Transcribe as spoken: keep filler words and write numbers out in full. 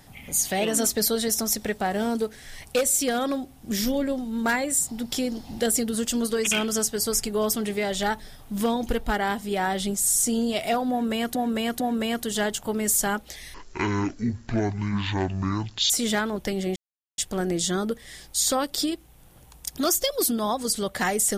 As férias, Sim. as pessoas já estão se preparando. Esse ano, julho, mais do que assim, dos últimos dois anos, as pessoas que gostam de viajar vão preparar viagens. Sim, é o momento, momento, momento já de começar é, o planejamento. Se já não tem gente planejando, só que nós temos novos locais sendo